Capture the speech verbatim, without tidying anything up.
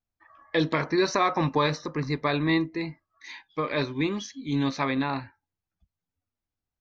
El partido estaba compuesto principalmente por Swings y No Sabe Nada.